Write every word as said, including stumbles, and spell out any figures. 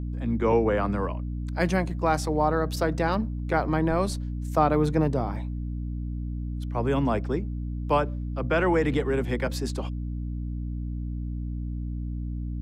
and go away on their own. I drank a glass of water upside down, got in my nose, thought I was gonna die. It's probably unlikely, but a better way to get rid of hiccups is to